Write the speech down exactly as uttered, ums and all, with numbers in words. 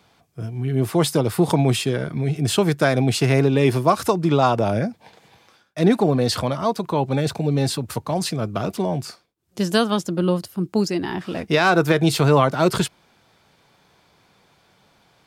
Uh, moet je je voorstellen, vroeger moest je, in de Sovjet-tijden moest je je hele leven wachten op die Lada. Hè? En nu konden mensen gewoon een auto kopen. Ineens konden mensen op vakantie naar het buitenland. Dus dat was de belofte van Poetin eigenlijk? Ja, dat werd niet zo heel hard uitgesproken.